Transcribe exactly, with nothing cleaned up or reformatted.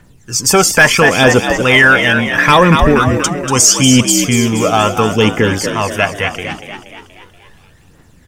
so special as a player, and how important was he to uh, the Lakers of that decade?